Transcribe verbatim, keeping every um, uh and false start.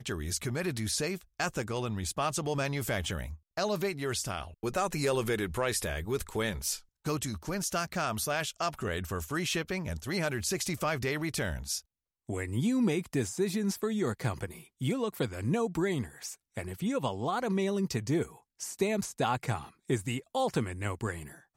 Factory is committed to safe, ethical, and responsible manufacturing. Elevate your style without the elevated price tag with Quince. Go to quince.com slash upgrade for free shipping and three sixty-five day returns. When you make decisions for your company, you look for the no-brainers. And if you have a lot of mailing to do, Stamps dot com is the ultimate no-brainer.